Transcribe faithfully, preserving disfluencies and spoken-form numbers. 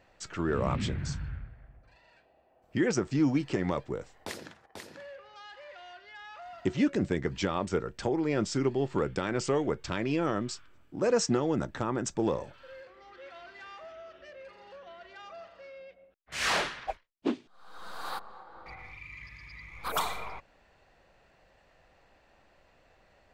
Career options. Here's a few we came up with. If you can think of jobs that are totally unsuitable for a dinosaur with tiny arms, let us know in the comments below.